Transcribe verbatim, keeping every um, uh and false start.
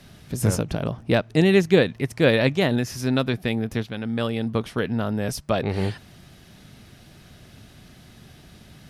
If it's yeah. a subtitle. Yep. And it is good. It's good. Again, this is another thing that there's been a million books written on this, but mm-hmm.